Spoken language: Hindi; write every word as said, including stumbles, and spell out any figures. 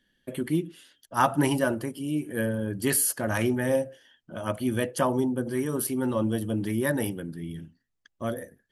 क्योंकि आप नहीं जानते कि अ, जिस कढ़ाई में आपकी वेज चाउमीन बन रही है उसी में नॉन वेज बन रही है या नहीं बन रही है। और